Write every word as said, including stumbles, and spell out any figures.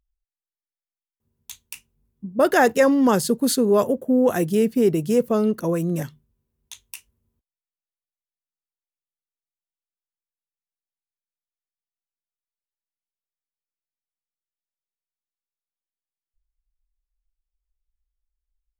Baƙaƙen masu kusurwa uku a gefe da gefen ƙawanya.